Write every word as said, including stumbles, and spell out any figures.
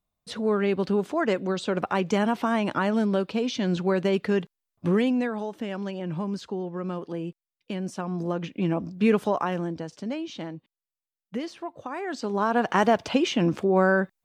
who were able to afford it were sort of identifying island locations where they could bring their whole family and homeschool remotely in some lux- you know, beautiful island destination. This requires a lot of adaptation for